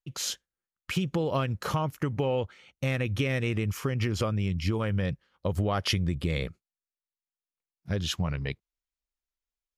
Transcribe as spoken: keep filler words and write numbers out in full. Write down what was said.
makes people uncomfortable. And again, it infringes on the enjoyment of watching the game. I just want to make